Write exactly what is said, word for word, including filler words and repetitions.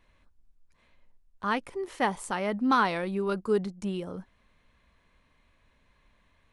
I confess I admire you a good deal.